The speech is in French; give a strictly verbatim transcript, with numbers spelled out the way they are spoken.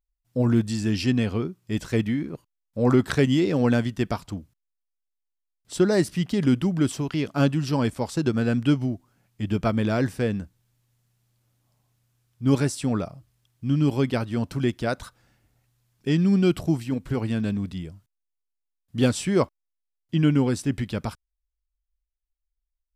On le disait généreux et très dur, on le craignait et on l'invitait partout. Cela expliquait le double sourire indulgent et forcé de Madame Debout et de Paméla Alphen. Nous restions là, nous nous regardions tous les quatre, et nous ne trouvions plus rien à nous dire. Bien sûr, il ne nous restait plus qu'à partir.